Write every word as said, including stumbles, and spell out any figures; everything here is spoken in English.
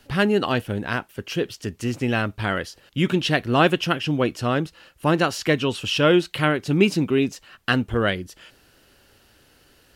companion iPhone app for trips to Disneyland Paris. You can check live attraction wait times, find out schedules for shows, character meet and greets, and parades.